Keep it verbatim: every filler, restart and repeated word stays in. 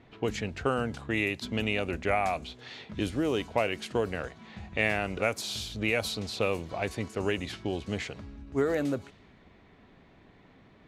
which in turn creates many other jobs, is really quite extraordinary. And that's the essence of, I think, the Rady School's mission. We're in the